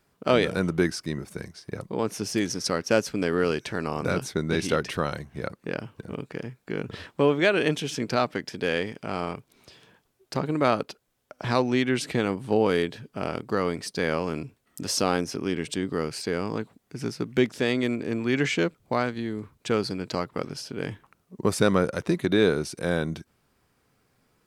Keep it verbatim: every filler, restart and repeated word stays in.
Oh yeah, in the big scheme of things, yeah. But once the season starts, that's when they really turn on. That's the, when they the start trying. Yeah. yeah. Yeah. Okay. Good. Well, we've got an interesting topic today, uh, talking about how leaders can avoid uh, growing stale and the signs that leaders do grow stale. Like, is this a big thing in, in leadership? Why have you chosen to talk about this today? Well, Sam, I, I think it is, and